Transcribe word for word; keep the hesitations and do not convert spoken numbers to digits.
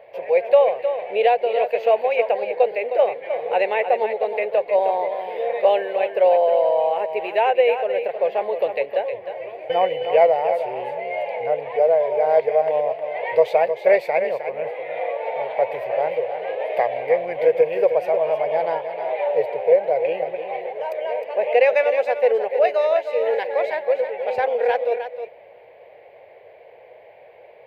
Por supuesto, mira todos los que somos y estamos muy contentos. Además estamos muy contentos con, con nuestras actividades y con nuestras cosas, muy contentas. Una olimpiada, sí, una olimpiada, ya llevamos dos años, tres años con él, participando. También muy entretenido, pasamos la mañana estupenda aquí. Pues creo que vamos a hacer unos juegos y unas cosas, pues, pasar un rato.